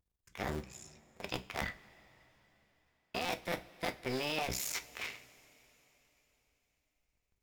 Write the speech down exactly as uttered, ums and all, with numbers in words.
Смотри-ка. Этот-то блеск.